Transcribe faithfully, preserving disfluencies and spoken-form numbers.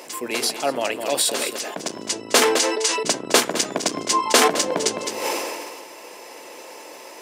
for this harmonic oscillator.